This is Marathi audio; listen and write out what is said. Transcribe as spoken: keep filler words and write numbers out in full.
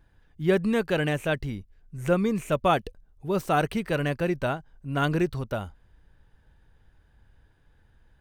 यज्ञ करण्यासाठी जमीन सपाट व सारखी करण्याकरिता नांगरीत होता.